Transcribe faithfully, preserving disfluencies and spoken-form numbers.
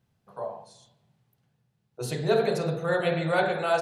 cross. The significance of the prayer may be recognized